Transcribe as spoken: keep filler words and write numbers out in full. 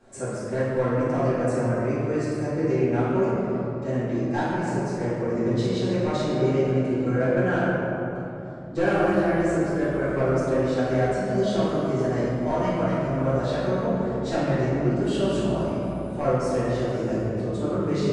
Subscribe করেনি তাদের কাছে আমার রিকোয়েস্ট থাকবে দেরি না করে চ্যানেলটি এখনই সাবস্ক্রাইব করে দিবেন, সেই সাথে পাশে বেল আইকনে ক্লিক করে রাখবেন। আর যারা আমাদের চ্যানেলটি সাবস্ক্রাইব করে ফলো স্টাডির সাথে আছেন তাদের সকলকে জানাই অনেক অনেক ধন্যবাদ। আশা করব সামনের দিনগুলোতে সবসময় ফলো স্টাডির সাথে থাকবেন। তো চলুন বেশি